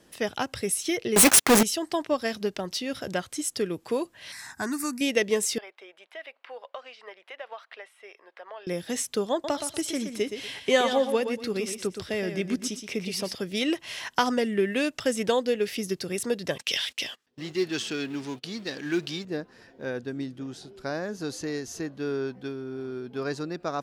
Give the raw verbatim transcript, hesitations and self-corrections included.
Faire apprécier les expositions temporaires de peinture d'artistes locaux. Un nouveau guide a bien sûr été édité avec pour originalité d'avoir classé notamment les restaurants par spécialité et un renvoi des touristes auprès des boutiques du centre-ville. Armel Leleu, président de l'Office de tourisme de Dunkerque. L'idée de ce nouveau guide, le guide euh, deux mille douze treize, c'est, c'est de, de, de raisonner par rapport